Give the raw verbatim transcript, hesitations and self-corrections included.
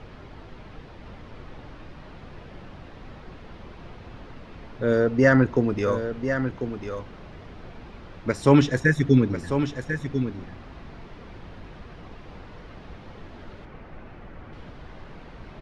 آه، بيعمل كوميدي اه آه، بيعمل كوميدي اه بس هو مش اساسي كوميدي بس يعني. هو مش اساسي كوميدي يعني.